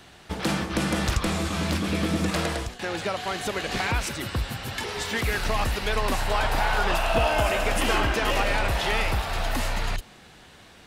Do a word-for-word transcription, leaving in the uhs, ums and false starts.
Now he's got to find somebody to pass to. Streaking across the middle on a fly pattern is ball, and he gets knocked down by Adam Jay.